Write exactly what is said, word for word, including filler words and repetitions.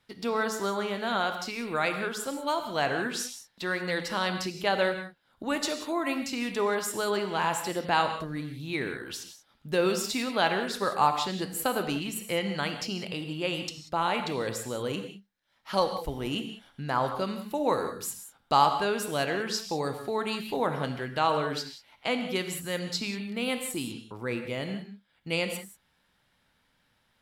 Doris Lily enough to write her some love letters during their time together, which according to Doris Lily lasted about three years. Those two letters were auctioned at Sotheby's in nineteen eighty-eight by Doris Lily. Helpfully, Malcolm Forbes bought those letters for four thousand four hundred dollars and gives them to Nancy Reagan. Nancy